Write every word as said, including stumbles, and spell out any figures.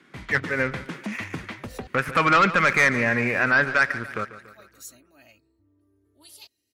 كمل. بس طب لو انت مكاني يعني انا عايز اتعكس السؤال.